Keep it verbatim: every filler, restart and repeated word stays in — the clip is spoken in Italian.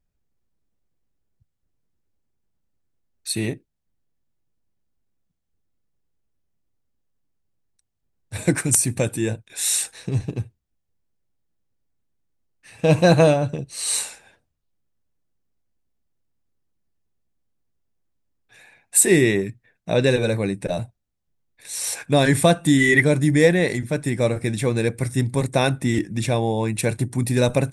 Sì, con simpatia. Sì, ha delle belle qualità. No, infatti ricordi bene, infatti ricordo che diciamo nelle partite importanti, diciamo in certi punti della partita